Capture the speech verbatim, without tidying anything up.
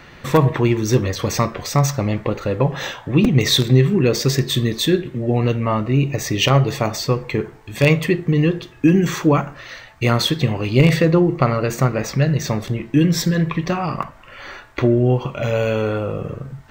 Parfois, vous pourriez vous dire, ben, soixante pour cent, c'est quand même pas très bon. Oui, mais souvenez-vous, là, ça, c'est une étude où on a demandé à ces gens de faire ça que vingt-huit minutes, une fois, et ensuite, ils n'ont rien fait d'autre pendant le restant de la semaine, et sont venus une semaine plus tard pour, euh,